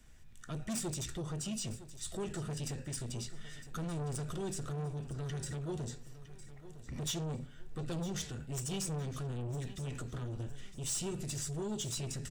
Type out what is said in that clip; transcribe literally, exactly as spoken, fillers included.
Отписывайтесь, кто хотите, сколько хотите отписывайтесь. Канал не закроется, канал будет продолжать работать. Почему? Потому что здесь на моем канале будет только правда. И все вот эти сволочи, все эти